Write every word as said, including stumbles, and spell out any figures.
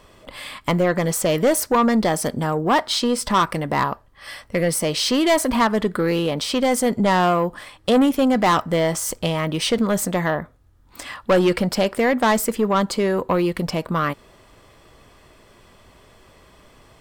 And they're going to say, this woman doesn't know what she's talking about. They're going to say, she doesn't have a degree and she doesn't know anything about this and you shouldn't listen to her. Well, you can take their advice if you want to, or you can take mine.